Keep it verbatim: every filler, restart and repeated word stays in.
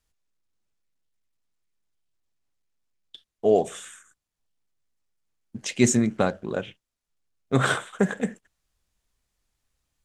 Of. Kesinlikle haklılar.